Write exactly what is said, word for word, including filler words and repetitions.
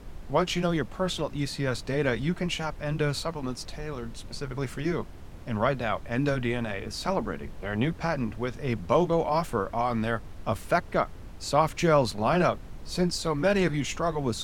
Once you know your personal E C S data, you can shop Endo supplements tailored specifically for you. And right now, EndoDNA is celebrating their new patent with a BOGO offer on their Effecta soft gels lineup. Since so many of you struggle with